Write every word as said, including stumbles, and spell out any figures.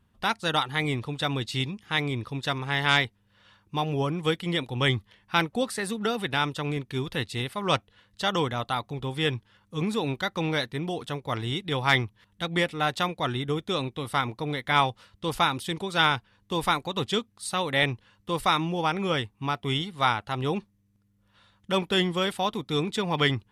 tác giai đoạn hai nghìn không trăm mười chín đến hai nghìn không trăm hai mươi hai. Mong muốn với kinh nghiệm của mình, Hàn Quốc sẽ giúp đỡ Việt Nam trong nghiên cứu thể chế pháp luật, trao đổi đào tạo công tố viên, ứng dụng các công nghệ tiến bộ trong quản lý, điều hành, đặc biệt là trong quản lý đối tượng tội phạm công nghệ cao, tội phạm xuyên quốc gia, tội phạm có tổ chức, xã hội đen, tội phạm mua bán người, ma túy và tham nhũng. Đồng tình với Phó Thủ tướng Trương Hòa Bình,